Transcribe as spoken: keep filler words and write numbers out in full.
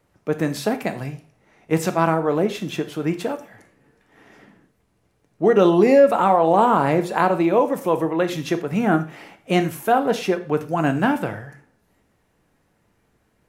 But then secondly, it's about our relationships with each other. We're to live our lives out of the overflow of a relationship with Him in fellowship with one another.